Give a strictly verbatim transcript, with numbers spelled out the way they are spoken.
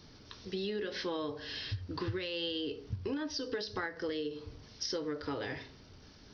beautiful gray, not super sparkly silver color.